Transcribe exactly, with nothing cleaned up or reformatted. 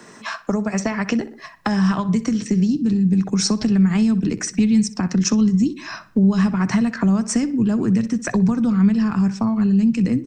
ربع ساعة كده هابديت السي في بالكورسات اللي معايا وبالاكسبيرينس بتاعت الشغل دي، وهبعتها لك على واتساب. ولو قدرت تس... وبرضه هعملها هرفعه على لينكد ان